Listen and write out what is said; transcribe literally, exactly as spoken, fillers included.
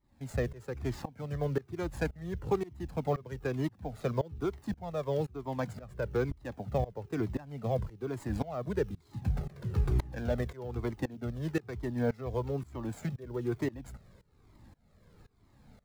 a été sacré champion du monde des pilotes cette nuit, premier titre pour le Britannique pour seulement deux petits points d'avance devant Max Verstappen qui a pourtant remporté le dernier Grand Prix de la saison à Abu Dhabi. La météo en Nouvelle-Calédonie, des paquets nuageux remontent sur le sud des Loyautés et l'extrême.